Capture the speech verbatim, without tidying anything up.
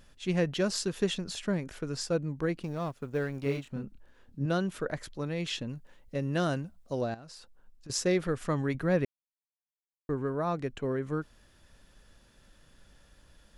She had just sufficient strength for the sudden breaking off of their engagement, none for explanation, and none, alas, to save her from regretting her derogatory virtue.